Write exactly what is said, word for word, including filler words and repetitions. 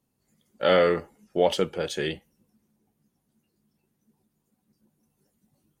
Oh, what a pity!